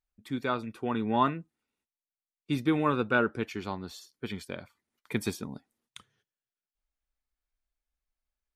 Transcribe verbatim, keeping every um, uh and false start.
two thousand twenty-one, he's been one of the better pitchers on this pitching staff consistently.